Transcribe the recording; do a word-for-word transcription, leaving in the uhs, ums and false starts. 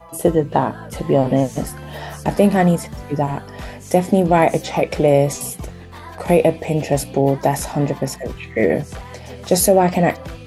considered that, to be honest. I think I need to do that. Definitely write a checklist, create a Pinterest board. That's one hundred percent true. Just so I can